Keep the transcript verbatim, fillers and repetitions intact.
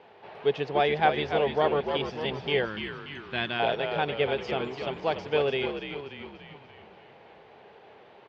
which is why you have these little rubber pieces in here that, uh, that kind of give it some, some flexibility.